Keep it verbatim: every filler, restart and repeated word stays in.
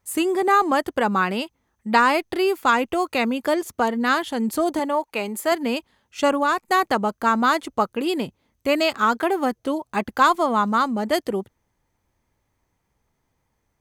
સિંઘના મત પ્રમાણે, dietary phytochemicals પરના સંશોધનો કેન્સરને શરૂઆતના તબક્કામાં જ પકડીને તેને આગળ વધતું અટકાવવામાં મદદરૂપ